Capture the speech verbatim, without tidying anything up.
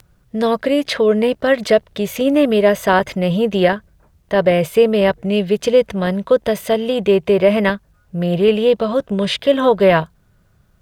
नौकरी छोड़ने पर जब किसी ने मेरा साथ नहीं दिया तब ऐसे में अपने विचलित मन को तसल्ली देते रहना मेरे लिए बहुत मुश्किल हो गया।